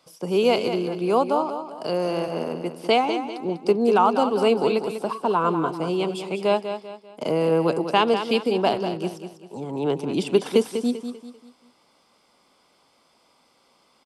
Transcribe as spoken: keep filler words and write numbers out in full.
بس هي الرياضة آه، بتساعد وبتبني العضل، وزي ما بقولك الصحة العامة، فهي مش حاجة آه، و- وبتعمل شيبنج بقى للجسم، يعني ما تبقيش بتخسي